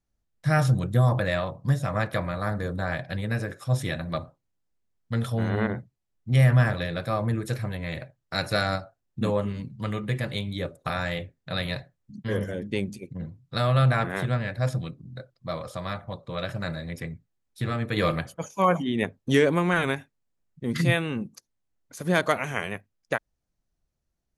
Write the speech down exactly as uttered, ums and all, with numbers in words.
ถ้าสมมติย่อไปแล้วไม่สามารถกลับมาร่างเดิมได้อันนี้น่าจะข้อเสียนะแบบมันคอ่งาแย่มากเลยแล้วก็ไม่รู้จะทำยังไงอ่ะอาจจะโดนอืมมนุษย์ด้วยกันเองเหยียบตายอะไรเงี้ยอืมเออเออจริงจริงอืมแล้วแล้วดาบคิดว่าอ่าไงถ้าสมมติแบบว่าสามารถหดตัวได้ขนาดนั้นจริงๆคิดว่ามีประโยชน์ไหมก็ข้อดีเนี่ยเยอะมากๆนะอย่างเช่นทรัพยากรอาหารเนี่ย